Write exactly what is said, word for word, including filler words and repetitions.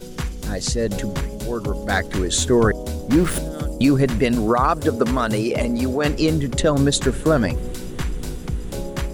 I said to the reporter, back to his story, you found you had been robbed of the money and you went in to tell Mister Fleming.